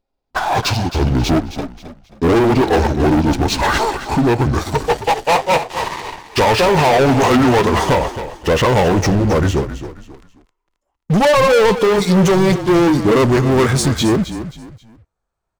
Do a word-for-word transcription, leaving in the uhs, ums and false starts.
가지고 다니면서 오래오래 아 오래오래 맞아 큰일 나겠네. 자상하오를 하려고 하다가 자상하오는 중국말이죠. 누가 알아요 또 인종이 또 여러 외국어를 했을지.